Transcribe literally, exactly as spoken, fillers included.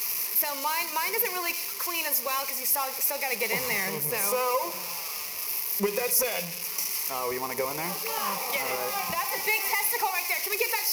So mine, mine isn't really clean as well because you still, still got to get in there. So. so, with that said, oh, you want to go in there? Yeah. All right. That's a big testicle right there. Can we get that?